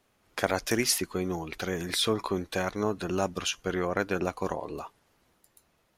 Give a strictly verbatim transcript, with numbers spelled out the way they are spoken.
Caratteristico è inoltre il solco interno del labbro superiore della corolla.